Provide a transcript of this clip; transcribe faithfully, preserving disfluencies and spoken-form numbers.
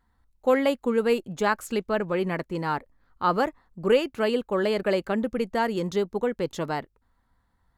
கொள்ளைக் குழுவை jack slipper வழிநடத்தினார், அவர் great ரயில் கொள்ளையர்களைக் கண்டுபிடித்தார் என்று புகழ் பெற்றவர்.